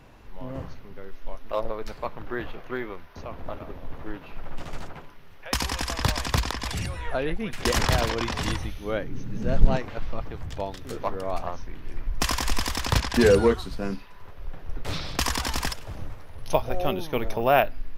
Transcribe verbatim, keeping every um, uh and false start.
Marcus can go fucking. Oh, in the fucking bridge, three of them. Some under the bridge. I don't even get how what his music works. Is that like a fucking bong for your eyes? Yeah, it works the same. Fuck, that cunt just got a collat.